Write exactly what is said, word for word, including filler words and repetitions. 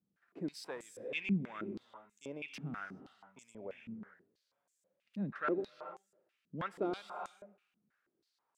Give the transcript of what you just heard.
can save anyone, anytime, anywhere. Isn't that incredible? One side,